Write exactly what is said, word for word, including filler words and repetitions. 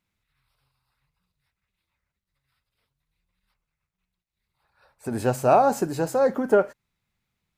C'est déjà ça, c'est déjà ça. Écoute,